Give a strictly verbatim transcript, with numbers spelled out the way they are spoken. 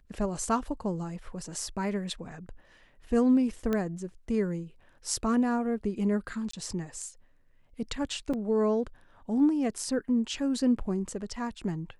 Philosophical life was a spider's web, filmy threads of theory spun out of the inner consciousness. It touched the world only at certain chosen points of attachment.